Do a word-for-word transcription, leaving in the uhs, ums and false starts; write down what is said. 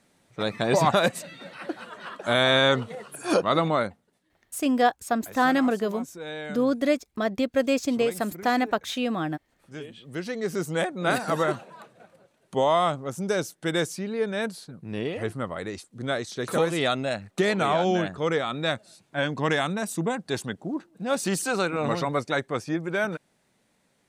Vielleicht kann ich es Warte mal. Singh സംസ്ഥാന മൃഗവും ദൂദ്രജ് മധ്യപ്രദേശിന്റെ സംസ്ഥാന പക്ഷിയുമാണ്. Wishing ist es nett, ne? Aber boah, was sind das? Petersilie nicht? Nee. Helf mir weiter, ich bin da echt schlecht. Koriander. Genau, Koriander. Ähm, Koriander, super, der schmeckt gut. Ja, siehst du, soll ich doch mal schauen, was gleich passiert wieder.